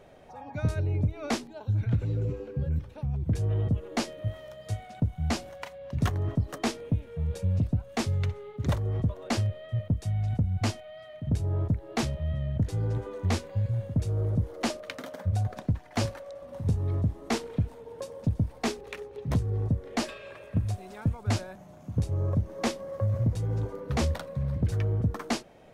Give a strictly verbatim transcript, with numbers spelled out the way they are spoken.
Saan galing yun?